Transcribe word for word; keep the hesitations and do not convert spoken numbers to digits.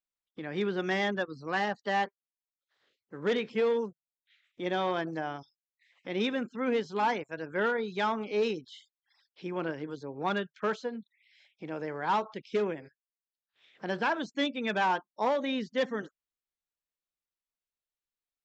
You know, he was a man that was laughed at, ridiculed, you know, and uh, and even through his life at a very young age, he wanted, he was a wanted person. You know, they were out to kill him. And as I was thinking about all these different